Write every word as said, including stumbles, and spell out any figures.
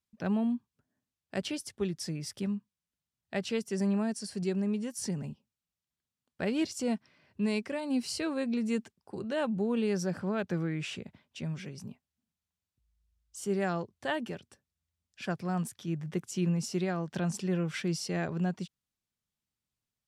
домом, отчасти полицейским, отчасти занимаются судебной медициной. Поверьте, на экране все выглядит куда более захватывающе, чем в жизни. Сериал «Таггерт», шотландский детективный сериал, транслировавшийся в